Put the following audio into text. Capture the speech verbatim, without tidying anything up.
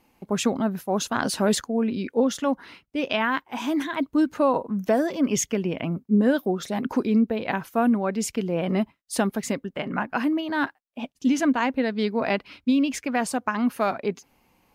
operationer ved Forsvarets Højskole i Oslo, det er, at han har et bud på, hvad en eskalering med Rusland kunne indebære for nordiske lande, som for eksempel Danmark. Og han mener, ligesom dig, Peter Viggo, at vi egentlig ikke skal være så bange for et